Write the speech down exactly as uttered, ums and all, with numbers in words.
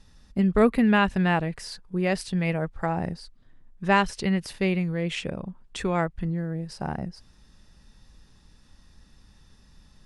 In broken mathematics, we estimate our prize, vast in its fading ratio to our penurious eyes.